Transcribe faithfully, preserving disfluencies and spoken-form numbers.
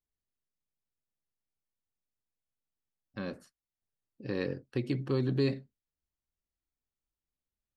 Evet. Ee, peki böyle bir